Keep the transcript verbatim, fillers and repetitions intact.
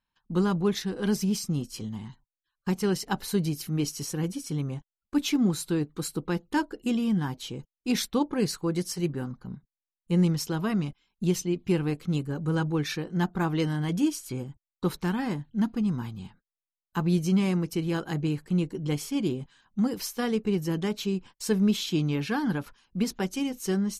была больше разъяснительная. Хотелось обсудить вместе с родителями, почему стоит поступать так или иначе, и что происходит с ребенком. Иными словами, если первая книга была больше направлена на действие, то вторая — на понимание. Объединяя материал обеих книг для серии, мы встали перед задачей совмещения жанров без потери ценности